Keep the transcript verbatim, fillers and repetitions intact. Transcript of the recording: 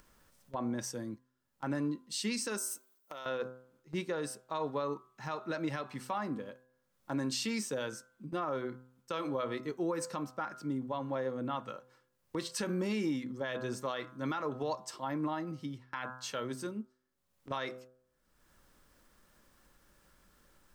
one missing. And then she says, uh, he goes, oh, well, help, let me help you find it. And then she says, no, don't worry. It always comes back to me one way or another, which to me read as like, no matter what timeline he had chosen, like,